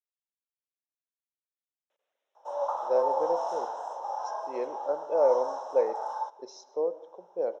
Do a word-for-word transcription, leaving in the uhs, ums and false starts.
The benefits steel and iron plate is sport compared